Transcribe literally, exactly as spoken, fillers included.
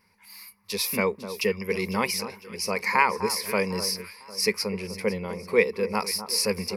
just felt generally nicer. It's like, how? This phone is six hundred twenty-nine quid, and that's seventy